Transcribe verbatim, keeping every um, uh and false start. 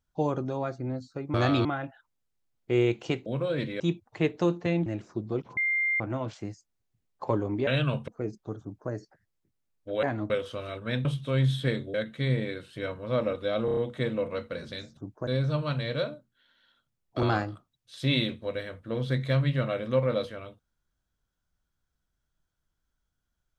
Córdoba, si no soy mal, animal. Eh, ¿qué, Uno diría, tip, ¿Qué tótem en el fútbol conoces? Colombia, bueno, pues por supuesto. bueno, Bueno, personalmente no estoy segura que si vamos a hablar de algo que lo por represente supuesto. de esa manera, Mal. ah, sí, por ejemplo, sé que a Millonarios lo relacionan